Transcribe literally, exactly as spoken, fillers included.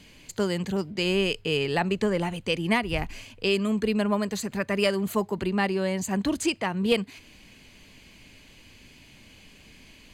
Esto dentro del de, eh, ámbito de la veterinaria. En un primer momento se trataría de un foco primario en Santurtzi, también